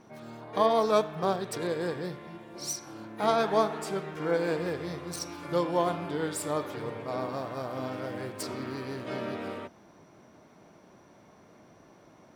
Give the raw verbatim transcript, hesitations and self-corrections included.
All of my days I want to praise the wonders of your mighty